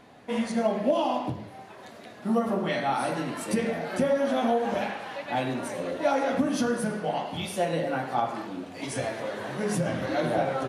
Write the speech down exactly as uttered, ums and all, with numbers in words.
He's going to whomp whoever wins. No, I didn't say T that. Taylor's not holding back. I didn't say it. Yeah, I'm pretty sure he said whomp. You said it and I copied you. Exactly. Exactly. I got it.